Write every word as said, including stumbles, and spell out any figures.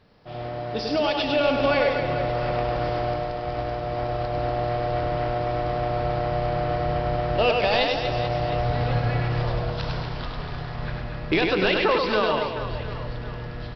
Listen to what you let on fire. Look, guys. You got some nitro snow.